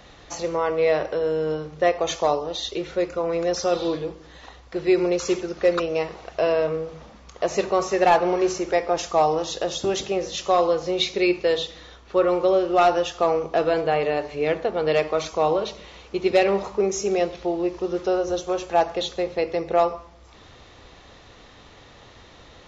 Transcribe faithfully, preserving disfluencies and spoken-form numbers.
A cerimónia uh, de Ecoescolas, e foi com imenso orgulho que vi o município de Caminha uh, a ser considerado um município Ecoescolas. As suas quinze escolas inscritas foram galardoadas com a bandeira verde, a bandeira Ecoescolas, e tiveram um reconhecimento público de todas as boas práticas que têm feito em prol